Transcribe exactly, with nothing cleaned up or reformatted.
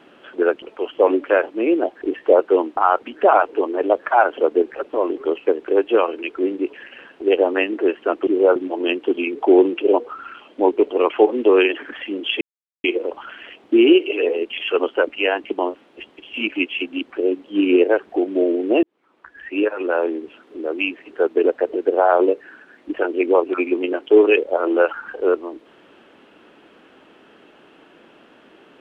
della Chiesa Apostolica Armena, è stato abitato nella casa del cattolico per tre giorni, quindi veramente è stato un momento di incontro molto profondo e sincero. E eh, ci sono stati anche momenti specifici di preghiera comune, sia la, la visita della cattedrale di San Gregorio l'Illuminatore al eh,